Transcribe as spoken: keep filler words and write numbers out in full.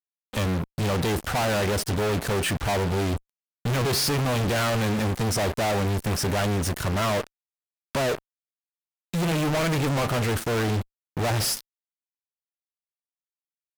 and you know, Dave Pryor, I guess the goalie coach, who probably, you know, is signaling down and, and things like that when he thinks a guy needs to come out. But, you know, you wanted to give Marc-Andre Fleury rest